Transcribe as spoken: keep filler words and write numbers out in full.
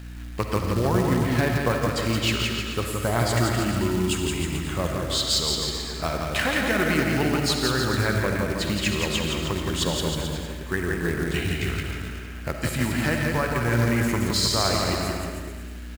But the more you headbutt the teacher, the faster he moves when he recovers. So, uh, kind of got to be a little bit sparing when headbutting the teacher, else you're putting yourself in greater and greater danger. Uh, if you headbutt an enemy from the side,